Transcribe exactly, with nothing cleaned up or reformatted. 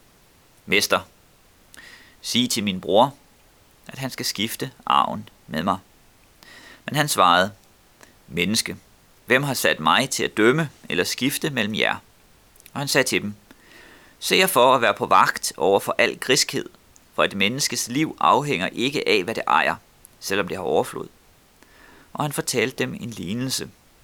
Mester, sig til min bror, at han skal skifte arven med mig. Men han svarede, menneske, hvem har sat mig til at dømme eller skifte mellem jer? Og han sagde til dem, se jer for at være på vagt over for al griskhed, for et menneskes liv afhænger ikke af, hvad det ejer, selvom det har overflod. Og han fortalte dem en lignelse.